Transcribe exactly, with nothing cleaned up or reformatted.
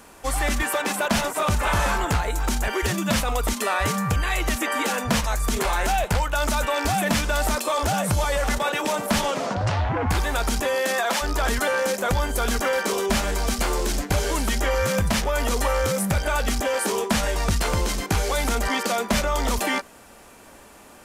Who say this one is a dance all time? Right? Every day you dance and multiply. In a city and don't ask me why. Hey. Old dance are gone, hey. New dance are come. That's why everybody wants fun. Today not today, I want gyrate, I want celebrate. Oh, right. Indicate when your waist, scatter the place. Oh, right. Wine and twist and get on your feet.